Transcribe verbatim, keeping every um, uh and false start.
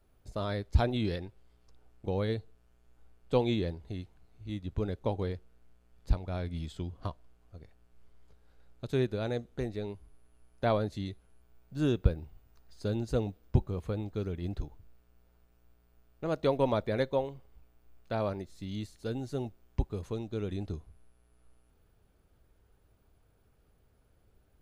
三个参议员、五个众议员去去日本的国会参加仪式，哈 ，OK。啊，所以就安尼变成台湾是日本神圣不可分割的领土。那么中国嘛，定咧讲台湾是以神圣不可分割的领土。